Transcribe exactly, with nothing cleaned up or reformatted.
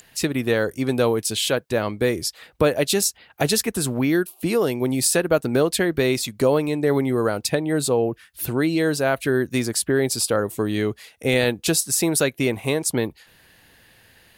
activity there, even though it's a shut down base. But I just I just get this weird feeling when you said about the military base, you going in there when you were around ten years old, three years after these experiences started for you, and just it seems like the enhancement